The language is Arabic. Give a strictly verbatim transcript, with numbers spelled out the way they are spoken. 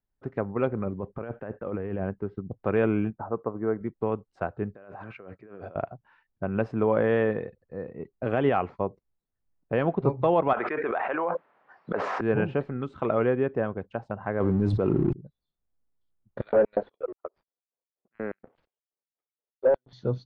كان بيقول لك ان البطاريه بتاعتها قليله، يعني انت بس البطاريه اللي انت حاططها في جيبك دي بتقعد ساعتين ثلاثه حاجه شبه كده. ف- فالناس اللي هو ايه إيه، غاليه على الفاضي. فهي ممكن طب تتطور بعد كده تبقى حلوه، بس انا ممكن. شايف النسخه الاوليه ديت يعني ما كانتش احسن حاجه بالنسبه ل... مم. لا بس يا اسطى،